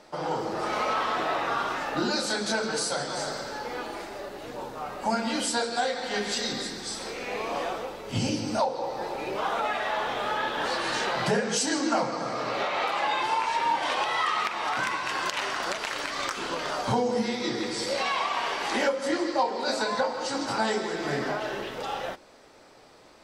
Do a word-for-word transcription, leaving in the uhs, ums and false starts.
Listen to me, saints. When you say thank you, Jesus, he knows that you know who he is. If you know, listen, don't you play with me.